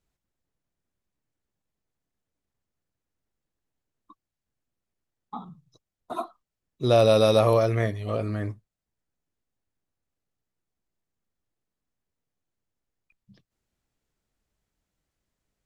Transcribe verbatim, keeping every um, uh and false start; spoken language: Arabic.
لا لا لا لا، هو ألماني، هو ألماني.